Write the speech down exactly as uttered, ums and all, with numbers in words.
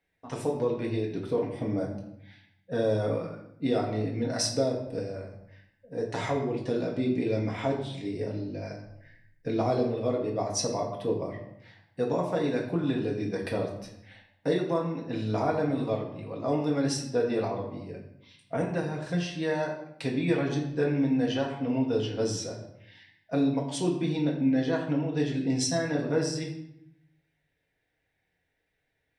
تفضل به الدكتور محمد. آه، يعني من أسباب آه، تحول تل أبيب إلى محج للعالم الغربي بعد سبعة أكتوبر، إضافة إلى كل الذي ذكرت، أيضا العالم الغربي والأنظمة الاستبدادية العربية عندها خشية كبيرة جدا من نجاح نموذج غزة. المقصود به نجاح نموذج الإنسان الغزي